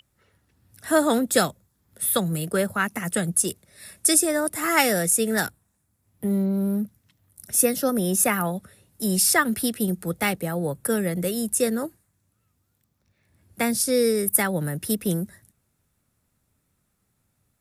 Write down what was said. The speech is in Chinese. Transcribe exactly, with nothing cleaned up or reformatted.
喝红酒、送玫瑰花大钻戒，这些都太恶心了。嗯，先说明一下哦，以上批评不代表我个人的意见哦。但是在我们批评